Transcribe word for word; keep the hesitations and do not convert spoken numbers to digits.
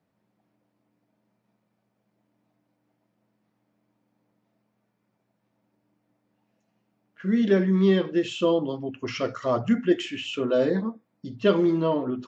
Puis la lumière descend dans votre chakra du plexus solaire, y terminant le